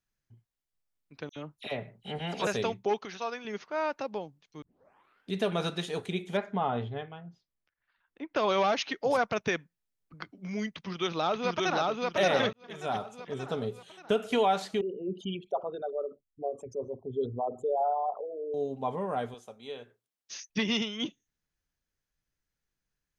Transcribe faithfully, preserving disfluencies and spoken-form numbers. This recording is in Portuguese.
Entendeu? É, uhum, eu Acontece tão sei. pouco, eu já só nem ligo. Eu fico, ah, tá bom. Tipo, Então, mas eu, deixo- eu queria que tivesse mais, né? Mas. então, eu acho que ou é pra ter g- muito pros dois lados, ou é Pros pra ter dois nada. lados, é pra ter nada. É, exato, exatamente. Tanto que eu acho que um um que tá fazendo agora uma sexualização com os dois lados é a, o Marvel Rivals, sabia? Sim.